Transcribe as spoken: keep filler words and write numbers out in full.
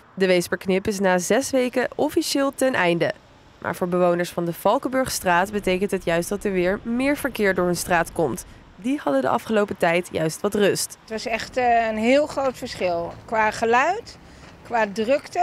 De Weesperknip is na zes weken officieel ten einde. Maar voor bewoners van de Valkenburgstraat betekent het juist dat er weer meer verkeer door hun straat komt. Die hadden de afgelopen tijd juist wat rust. Het was echt een heel groot verschil qua geluid, qua drukte.